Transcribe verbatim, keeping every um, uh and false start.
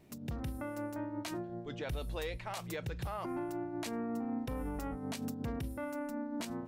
But you have to play it comp. You have to comp.